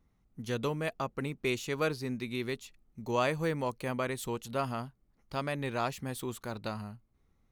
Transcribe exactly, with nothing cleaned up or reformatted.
ਜਦੋਂ ਮੈਂ ਆਪਣੀ ਪੇਸ਼ੇਵਰ ਜ਼ਿੰਦਗੀ ਵਿੱਚ ਗੁਆਏ ਹੋਏ ਮੌਕਿਆਂ ਬਾਰੇ ਸੋਚਦਾ ਹਾਂ ਤਾਂ ਮੈਂ ਨਿਰਾਸ਼ ਮਹਿਸੂਸ ਕਰਦਾ ਹਾਂ।